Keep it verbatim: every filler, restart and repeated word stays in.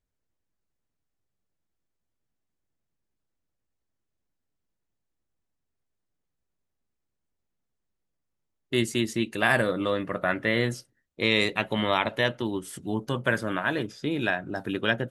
Sí, sí, sí, claro. Lo importante es eh, acomodarte a tus gustos personales. Sí, la, las películas que